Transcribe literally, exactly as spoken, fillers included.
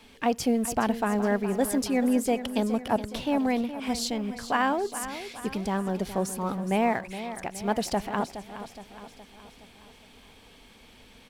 iTunes, Spotify, wherever you listen to your music, and look up Cameron Hession Clouds. You can download the full song there. It's got some other stuff out.